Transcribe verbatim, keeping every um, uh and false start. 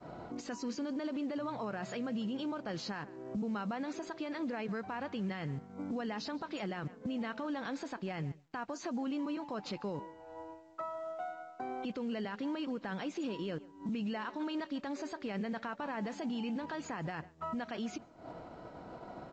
Sa susunod na labindalawang oras ay magiging immortal siya. Bumaba ng sasakyan ang driver para tingnan. Wala siyang pakialam, ninakaw lang ang sasakyan. Tapos habulin mo yung kotse ko. Itong lalaking may utang ay si Hale. Bigla akong may nakitang sasakyan na nakaparada sa gilid ng kalsada. Nakaisip